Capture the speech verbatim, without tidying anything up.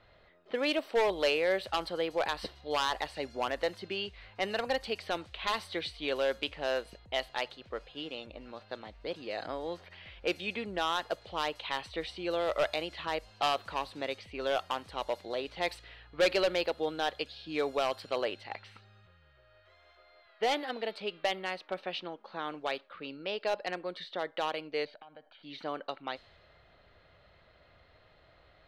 three to four layers until they were as flat as I wanted them to be, and then I'm going to take some caster sealer because, as I keep repeating in most of my videos, if you do not apply caster sealer or any type of cosmetic sealer on top of latex, regular makeup will not adhere well to the latex. Then I'm going to take Ben Nye's Professional Clown White Cream Makeup, and I'm going to start dotting this on the T-zone of my